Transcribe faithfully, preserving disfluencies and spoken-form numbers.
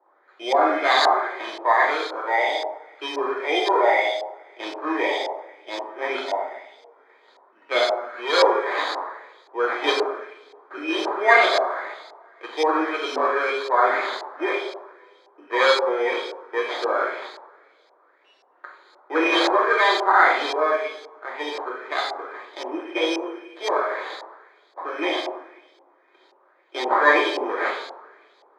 one God and Father of all, who is over all and through all and in all. The glory was given to each one of us according to the measure of Christ's gift. Therefore, it says, when he was looking on high, he was a host of captives, and he came for us, for men, in faithfulness,